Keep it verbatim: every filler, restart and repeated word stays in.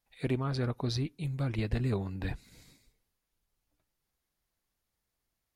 E rimasero così in balia delle onde.